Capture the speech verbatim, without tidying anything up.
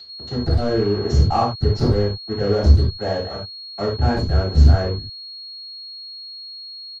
Chicken curry is often served with a rustic bread or, or pasta on the side.